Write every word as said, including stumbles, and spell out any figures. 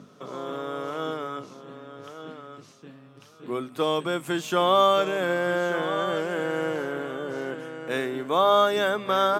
گل تا به فشاره ای وای من